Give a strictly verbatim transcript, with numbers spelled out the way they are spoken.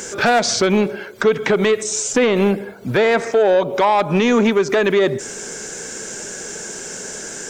person could commit sin. Therefore, God knew he was going to be a